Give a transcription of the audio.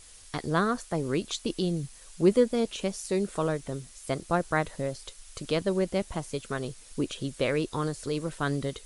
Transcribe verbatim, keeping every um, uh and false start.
At last they reached the inn, whither their chests soon followed them, sent by Bradhurst, together with their passage money, which he very honestly refunded.